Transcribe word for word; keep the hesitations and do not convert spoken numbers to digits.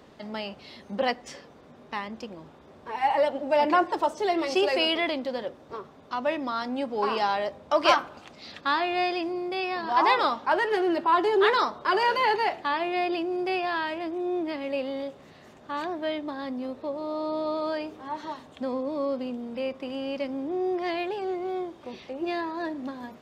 And my breath panting. She faded into the. Aval manyu poi. Okay. Azhalinte adano. Adanne paadu ano. Ade ade ade. Azhalinte aalangalil aval manyu poi. Aha. Novinte teerangalil njan